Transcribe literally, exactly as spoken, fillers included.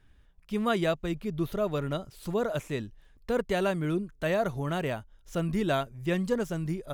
किंवा यापैकी दुसरा वर्ण स्वर असेल तर त्याला मिळून तयार होणाऱ्या संधीला व्यंजनसंधी